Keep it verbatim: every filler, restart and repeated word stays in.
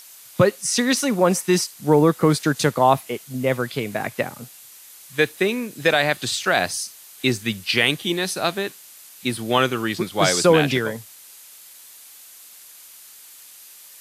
But seriously, once this roller coaster took off, it never came back down. The thing that I have to stress is the jankiness of it is one of the reasons why it was so magical. Endearing.